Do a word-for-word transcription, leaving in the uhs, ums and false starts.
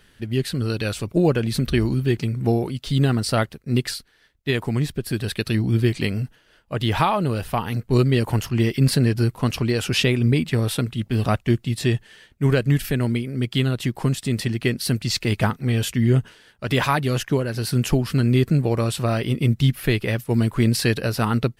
virksomheder, deres forbrugere, der ligesom driver udvikling, hvor i Kina har man sagt, niks, det er Kommunistpartiet, der skal drive udviklingen. Og de har jo noget erfaring, både med at kontrollere internettet, kontrollere sociale medier, som de er blevet ret dygtige til. Nu er der et nyt fænomen med generativ kunstig intelligens, som de skal i gang med at styre. Og det har de også gjort altså siden to tusind nitten, hvor der også var en, en deepfake-app, hvor man kunne indsætte altså andre